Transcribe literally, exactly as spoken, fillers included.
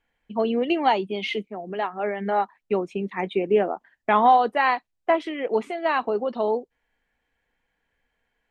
以后因为另外一件事情，我们两个人的友情才决裂了。然后在，但是我现在回过头